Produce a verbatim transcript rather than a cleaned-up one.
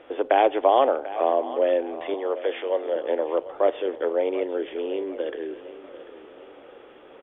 It was a badge of honor um, when a senior official in, the, in a repressive Iranian regime that is